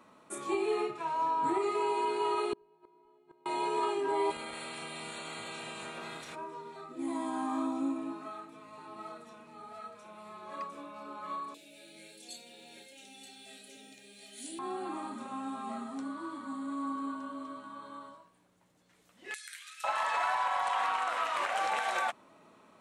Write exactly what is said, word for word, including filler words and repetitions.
Keep breathing.